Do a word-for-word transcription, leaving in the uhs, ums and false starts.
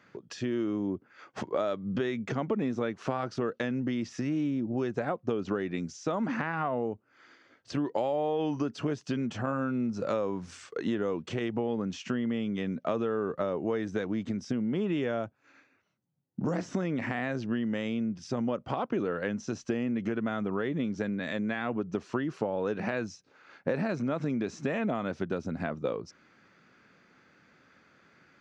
to uh, big companies like Fox or N B C without those ratings. Somehow, through all the twists and turns of, you know, cable and streaming and other uh, ways that we consume media, wrestling has remained somewhat popular and sustained a good amount of the ratings. And and now with the free fall, it has it has nothing to stand on if it doesn't have those.